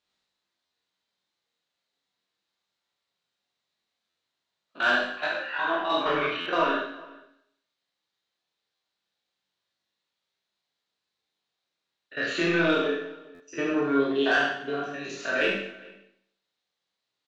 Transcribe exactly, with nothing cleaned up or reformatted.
آه، حرام أكبر من كده ولا؟ السن سنه بيعدي مثلا السبعين؟